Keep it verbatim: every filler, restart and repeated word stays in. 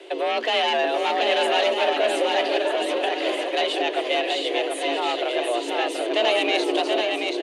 Było okej, ale Mako nie rozwalił perkusji, tak graliśmy jako pierwsi, no trochę było stresu. Tyle ile mieliśmy czasu, tyle ile mieliśmy